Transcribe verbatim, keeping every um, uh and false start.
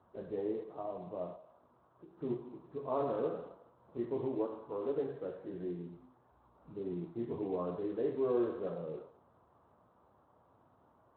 a day of uh, to to honor people who work for a living, especially the the people who are day laborers, uh,